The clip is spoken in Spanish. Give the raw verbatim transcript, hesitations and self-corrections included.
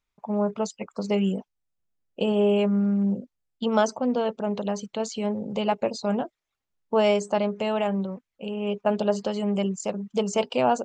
como de prospectos de vida. Em, y más cuando de pronto la situación de la persona puede estar empeorando, eh, tanto la situación del ser, del ser que vas,